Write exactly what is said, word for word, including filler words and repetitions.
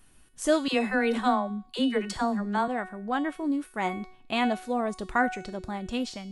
Sylvia hurried home, eager to tell her mother of her wonderful new friend and of Flora's departure to the plantation.